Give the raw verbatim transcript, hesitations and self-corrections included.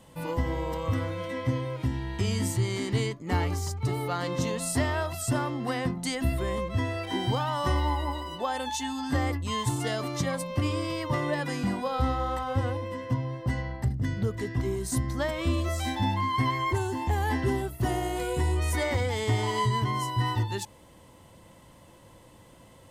for. Isn't it nice to find yourself somewhere different? Whoa, why don't you let yourself just be wherever you are? Look at this place, look at your faces. There's